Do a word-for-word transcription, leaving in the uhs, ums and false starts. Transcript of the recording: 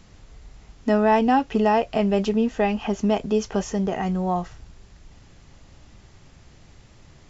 Naraina Pillai and Benjamin Frank has met this person that I know of